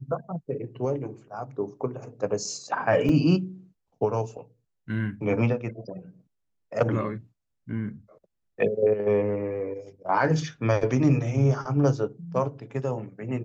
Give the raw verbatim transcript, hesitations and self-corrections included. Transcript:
بقى في إتوال وفي العبد وفي كل حتة، بس حقيقي خرافة. امم. جميلة جدا حلو قوي. أوي. امم. آه عارف، ما بين إن هي عاملة زي الطرد كده، وما بين